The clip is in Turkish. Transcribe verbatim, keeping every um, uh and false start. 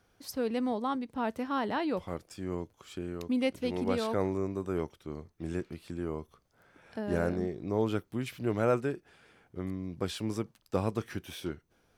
söylemi olan bir parti hala yok. Parti yok, şey yok. Milletvekili yok. Cumhurbaşkanlığında da yoktu. Milletvekili yok. Ee... Yani ne olacak bu iş bilmiyorum. Herhalde başımıza daha da kötüsü